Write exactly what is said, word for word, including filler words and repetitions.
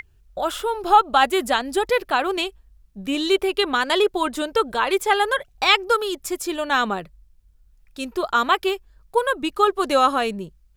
অসম্ভব বাজে যানজটের কারণে দিল্লি থেকে মানালি পর্যন্ত গাড়ি চালানোর একদমই ইচ্ছে ছিল না আমার, কিন্তু আমাকে কোনও বিকল্প দেওয়া হয়নি।